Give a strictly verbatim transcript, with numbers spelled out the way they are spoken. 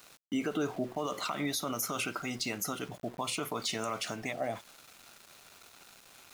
一个对湖泊的碳运算的测试可以检测这个湖泊是否起到了沉淀二氧